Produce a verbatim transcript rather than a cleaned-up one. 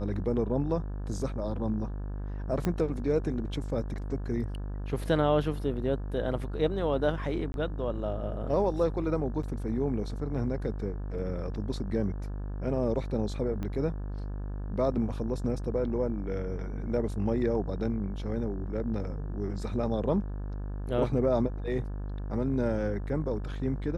على جبال الرملة تتزحلق على الرملة. عارف انت الفيديوهات اللي بتشوفها على التيك توك دي؟ شفت انا اه شفت فيديوهات. انا فك... يا ابني هو ده حقيقي بجد ولا؟ اه والله كل ده موجود في الفيوم، لو سافرنا هناك هت- آه، هتتبسط جامد. انا رحت انا واصحابي قبل كده، بعد ما خلصنا يا اسطى بقى اللي هو ال- اللعب في الميه، وبعدين شوينا ولعبنا وزحلقنا على الرمل. اه. رحنا بقى عملنا ايه، عملنا كامب او تخييم كده